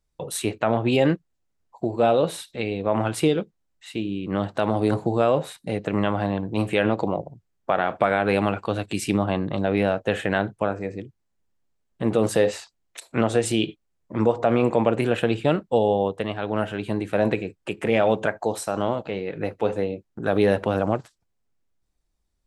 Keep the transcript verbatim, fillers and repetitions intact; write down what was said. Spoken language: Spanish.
si estamos bien juzgados, eh, vamos al cielo. Si no estamos bien juzgados, eh, terminamos en el infierno como para pagar, digamos, las cosas que hicimos en, en la vida terrenal, por así decirlo. Entonces, no sé si vos también compartís la religión o tenés alguna religión diferente que, que crea otra cosa, ¿no? Que después de la vida después de la muerte.